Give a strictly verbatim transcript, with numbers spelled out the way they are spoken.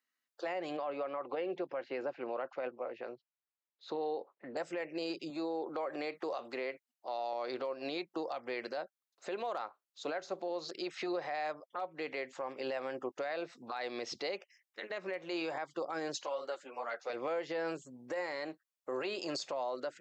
planning or you are not going to purchase a Filmora twelve version, so definitely you don't need to upgrade or you don't need to update the Filmora. So let's suppose if you have updated from eleven to twelve by mistake, then definitely you have to uninstall the Filmora twelve versions, then reinstall the